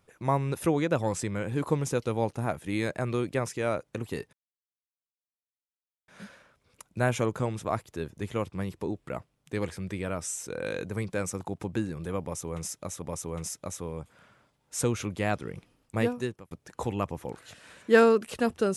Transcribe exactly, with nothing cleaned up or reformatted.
man frågade Hans Zimmer, hur kommer det sig att du har valt det här? För det är ändå ganska, eller okej. När Sherlock Holmes var aktiv, det är klart att man gick på opera. Det var liksom deras, det var inte ens att gå på bion, det var bara så ens, alltså bara så ens, alltså social gathering. Man gick ja. dit bara för att kolla på folk. Ja, knappt ens